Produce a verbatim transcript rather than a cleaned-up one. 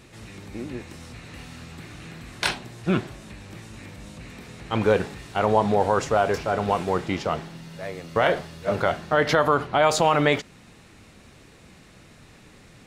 Hmm. I'm good. I don't want more horseradish. I don't want more Dijon. Banging. Right? Yep. Okay. All right, Trevor. I also want to make